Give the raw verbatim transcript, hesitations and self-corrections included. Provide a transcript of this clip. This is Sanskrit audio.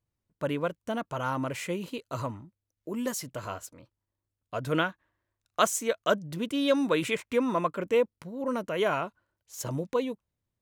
परिवर्तनपरामर्शैः अहम् उल्लसितः अस्मि, अधुना अस्य अद्वितीयं वैशिष्ट्यं मम कृते पूर्णतया समुपयुक्तम्।